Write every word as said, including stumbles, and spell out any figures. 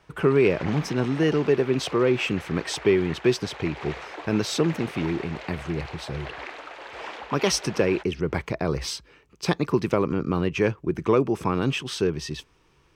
career and wanting a little bit of inspiration from experienced business people, then there's something for you in every episode. My guest today is Rebecca Ellis, Technical Development Manager with the Global Financial Services